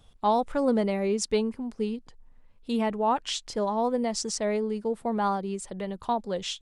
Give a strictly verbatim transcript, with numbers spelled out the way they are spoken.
All preliminaries being complete, he had watched till all the necessary legal formalities had been accomplished,